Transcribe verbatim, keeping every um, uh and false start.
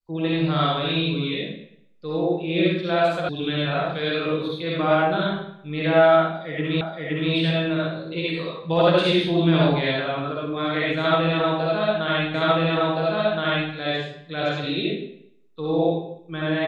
Cooling, हाँ वही हुई है। तो एट्थ क्लास तक स्कूल में था, फिर उसके बाद ना मेरा एडमिशन एक बहुत अच्छे स्कूल में हो गया था। मतलब वहाँ का एग्ज़ाम देना होता था, नाइन्थ क्लास क्लास के लिए। तो मैंने